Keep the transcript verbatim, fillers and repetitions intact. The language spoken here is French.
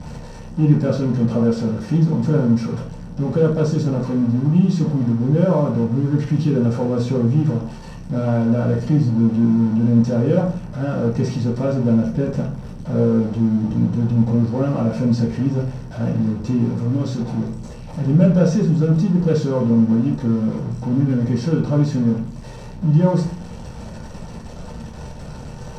et les personnes qui ont traversé la crise ont fait la même chose. Donc elle a passé son après-midi au lit, secouille de bonheur, donc vous expliquer dans la formation vivre la, la, la crise de, de, de l'intérieur, hein, euh, qu'est-ce qui se passe dans la tête euh, d'un conjoint à la fin de sa crise, hein, il a été vraiment secoué. Elle est même passée sous antidépresseur, donc vous voyez qu'on est dans quelque chose de traditionnel. Il y a aussi